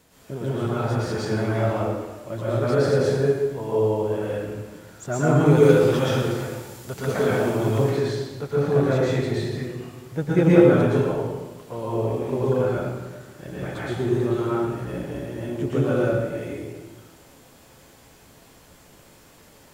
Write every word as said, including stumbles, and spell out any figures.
Terima kasih Senegal. Terima kasih oo saamaynta dadka dadka kala sheekaysta dadka yarba oo gobolka Jubbaland